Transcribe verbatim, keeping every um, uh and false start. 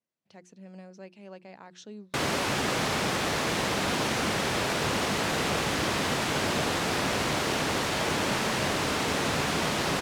texted him and I was like, hey, like I actually